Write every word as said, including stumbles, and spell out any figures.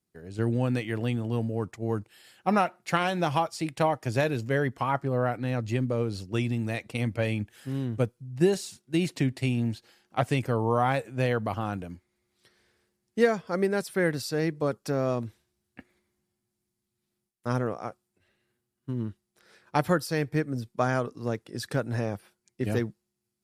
Is there one that you're leaning a little more toward? I'm not trying the hot seat talk because that is very popular right now. Jimbo is leading that campaign, mm. but this these two teams I think are right there behind him. Yeah, I mean that's fair to say, but um, I don't know. I, hmm. I've heard Sam Pittman's buyout like is cut in half if yep. they